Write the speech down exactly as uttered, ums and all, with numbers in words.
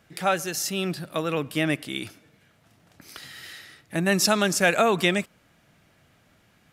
because it seemed a little gimmicky. And then someone said, oh, gimmick.